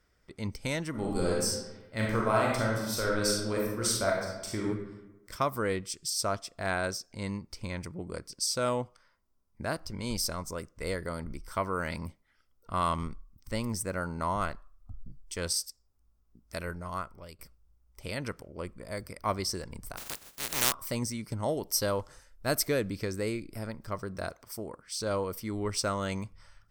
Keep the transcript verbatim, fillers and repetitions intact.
intangible goods and providing terms of service with respect to coverage such as intangible goods. So that to me sounds like they are going to be covering um, things that are not just, that are not like tangible. Like, okay, obviously that means that not things that you can hold. So that's good because they haven't covered that before. So if you were selling